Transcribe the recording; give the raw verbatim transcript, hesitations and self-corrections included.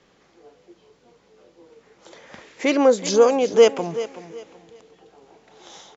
фильмы с джонни деппом